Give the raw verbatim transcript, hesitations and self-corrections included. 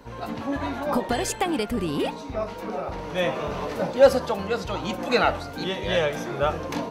곧바로 식당일에 돌입. 네. 여섯 종, 여섯 종 이쁘게 놔주세요. 이쁘게. 예, 예, 알겠습니다.